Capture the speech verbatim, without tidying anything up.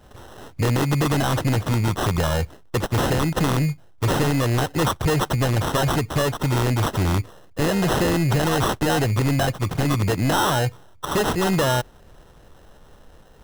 They need to be announcing a few weeks ago. It's the same team, the same relentless push to bring a fresh approach to the industry, and the same generous spirit of giving back to the community, but now, Chris Lindahl